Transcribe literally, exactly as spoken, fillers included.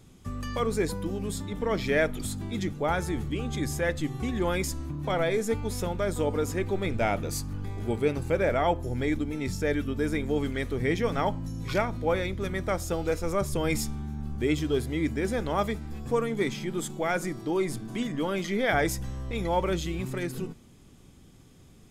para os estudos e projetos e de quase vinte e sete bilhões para a execução das obras recomendadas. O governo federal, por meio do Ministério do Desenvolvimento Regional, já apoia a implementação dessas ações. Desde dois mil e dezenove, foram investidos quase dois bilhões de reais em obras de infraestrutura